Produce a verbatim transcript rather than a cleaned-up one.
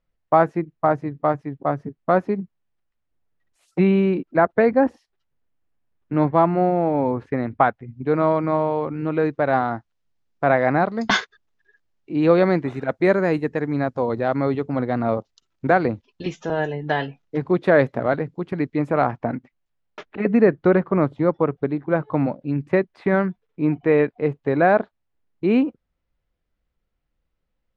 Fácil, fácil, fácil, fácil, fácil. Si la pegas, nos vamos en empate. Yo no, no, no le doy para, para ganarle. Y obviamente, si la pierde, ahí ya termina todo. Ya me voy yo como el ganador. Dale, Listo, dale, dale. escucha esta, ¿vale? Escúchala y piénsala bastante. ¿Qué director es conocido por películas como Inception, Interestelar y